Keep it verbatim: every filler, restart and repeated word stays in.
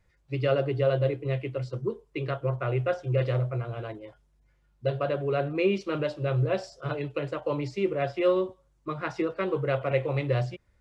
gejala-gejala dari penyakit tersebut, tingkat mortalitas, hingga cara penanganannya. Dan pada bulan Mei seribu sembilan ratus sembilan belas, Influenza Komisi berhasil menghasilkan beberapa rekomendasi